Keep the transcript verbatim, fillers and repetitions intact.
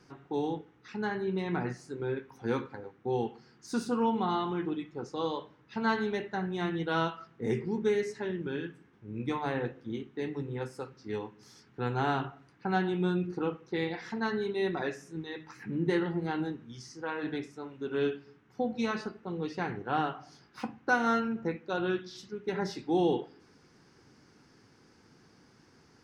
않고 하나님의 말씀을 거역하였고 스스로 마음을 돌이켜서 하나님의 땅이 아니라 애굽의 삶을 동경하였기 때문이었었지요. 그러나 하나님은 그렇게 하나님의 말씀에 반대로 행하는 이스라엘 백성들을 포기하셨던 것이 아니라 합당한 대가를 치르게 하시고